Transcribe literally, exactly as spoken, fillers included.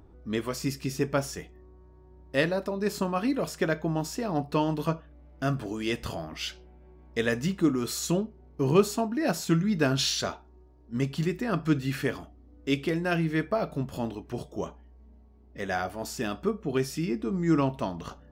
Mais voici ce qui s'est passé. Elle attendait son mari lorsqu'elle a commencé à entendre un bruit étrange. Elle a dit que le son ressemblait à celui d'un chat, mais qu'il était un peu différent, et qu'elle n'arrivait pas à comprendre pourquoi. Elle a avancé un peu pour essayer de mieux l'entendre,